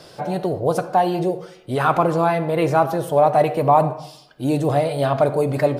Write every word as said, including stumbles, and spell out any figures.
तो हो सकता है ये जो यहाँ पर जो है मेरे हिसाब से सोलह तारीख के बाद ये जो है यहाँ पर कोई विकल्प